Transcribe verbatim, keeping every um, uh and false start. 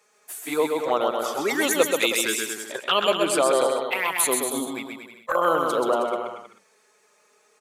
Field corner clears the bases, and Amed Rosario absolutely burns around him.